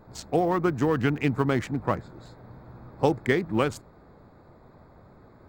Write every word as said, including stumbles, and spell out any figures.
or the Georgian information crisis. Hopegate less